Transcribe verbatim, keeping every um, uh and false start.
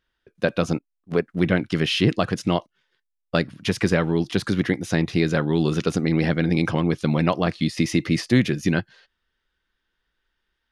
that doesn't, we, we don't give a shit. Like it's not like just because our rules, just because we drink the same tea as our rulers, it doesn't mean we have anything in common with them. We're not like you C C P stooges, you know?